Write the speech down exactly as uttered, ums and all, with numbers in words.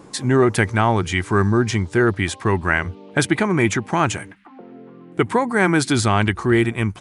Neurotechnology for Emerging Therapies program has become a major project. The program is designed to create an implant